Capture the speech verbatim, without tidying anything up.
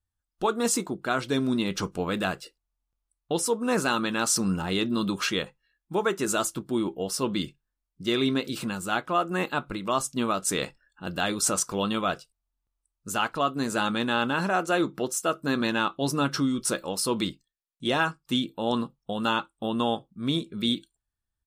Poďme si ku každému niečo povedať. Osobné zámená sú najjednoduchšie. Vo vete zastupujú osoby. Delíme ich na základné a privlastňovacie a dajú sa skloňovať. Základné zámená nahrádzajú podstatné mená označujúce osoby. Ja, ty, on, ona, ono, my, vy.